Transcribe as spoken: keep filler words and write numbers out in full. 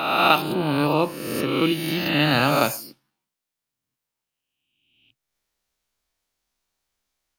en Europe et